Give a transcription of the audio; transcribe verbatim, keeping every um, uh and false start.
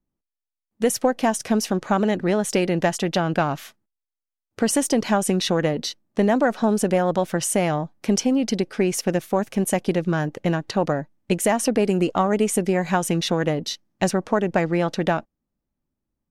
This forecast comes from prominent real estate investor John Goff. Persistent housing shortage. The number of homes available for sale continued to decrease for the fourth consecutive month in October, exacerbating the already severe housing shortage, as reported by Realtor dot com.